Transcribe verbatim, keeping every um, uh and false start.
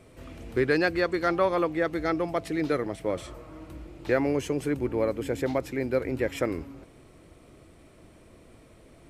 Bedanya Kia Picanto, kalau Kia Picanto empat silinder Mas Bos. Dia mengusung seribu dua ratus cc empat silinder injection.